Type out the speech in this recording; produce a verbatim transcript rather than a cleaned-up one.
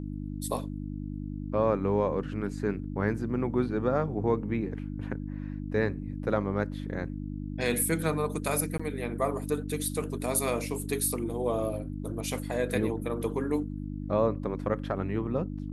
صح. اه اللي هو اوريجينال سين، وهينزل منه جزء بقى وهو كبير تاني طلع ما ماتش يعني. هي الفكرة إن أنا كنت عايز أكمل يعني بعد ما حضرت ديكستر، كنت عايز أشوف ديكستر اللي هو لما شاف حياة تانية نيو والكلام ده كله. اه انت ما اتفرجتش على نيو بلاد؟